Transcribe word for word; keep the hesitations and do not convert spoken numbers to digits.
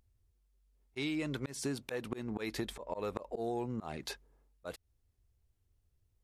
He and Missus Bedwin waited for Oliver all night, but